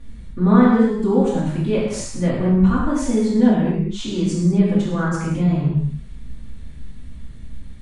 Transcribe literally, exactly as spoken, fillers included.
My little daughter forgets that when Papa says no, she is never to ask again.